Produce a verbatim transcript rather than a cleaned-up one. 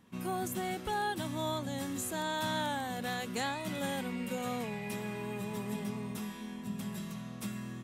'Cause they burn a hole inside, I gotta let them go.